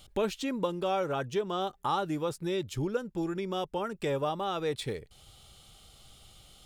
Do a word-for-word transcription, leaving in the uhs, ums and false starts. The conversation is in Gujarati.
પશ્ચિમ બંગાળ રાજ્યમાં આ દિવસને ઝુલન પૂર્ણિમા પણ કહેવામાં આવે છે.